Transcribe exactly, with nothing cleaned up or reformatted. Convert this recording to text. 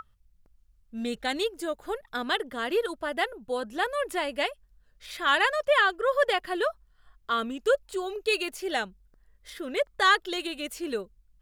Mechanic যখন আমার গাড়ির উপাদান বদলানোর জায়গায় সারানোতে আগ্রহ দেখাল, আমি তো চমকে গেছিলাম! শুনে তাক লেগে গেছিল।